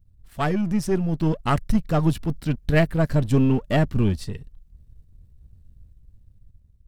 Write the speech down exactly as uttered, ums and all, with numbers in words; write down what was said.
ফাইলদিসের মতো আর্থিক কাগজপত্রের ট্র্যাক রাখার জন্য অ্যাপ রয়েছে।